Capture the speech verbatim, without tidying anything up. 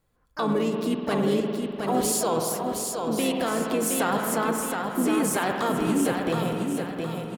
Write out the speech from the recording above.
امریکی پنیر کی اور سوس بیکار کے ساتھ ساتھ بے ذائقہ بھی سکتے ہیں